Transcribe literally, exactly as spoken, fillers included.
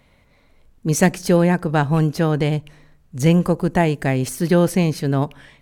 三崎町役場本町で全国大会出場選手の